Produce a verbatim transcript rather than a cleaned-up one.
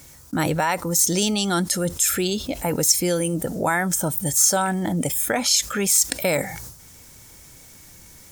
My bag was leaning onto a tree. I was feeling the warmth of the sun and the fresh, crisp air.